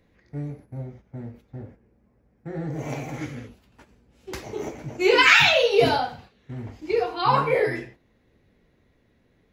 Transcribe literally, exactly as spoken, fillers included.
Hey! Get hard!